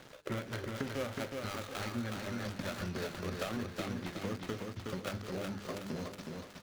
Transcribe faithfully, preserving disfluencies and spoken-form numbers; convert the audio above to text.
Ziffer hat nach eigenen Angaben und damit dann die Vorschrift von ganz oben